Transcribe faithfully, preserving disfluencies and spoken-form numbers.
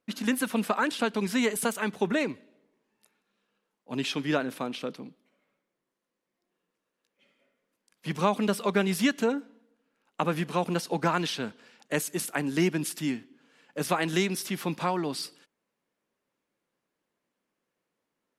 Wenn ich die Linse von Veranstaltungen sehe, ist das ein Problem. Und nicht schon wieder eine Veranstaltung. Wir brauchen das Organisierte, aber wir brauchen das Organische. Es ist ein Lebensstil. Es war ein Lebensstil von Paulus.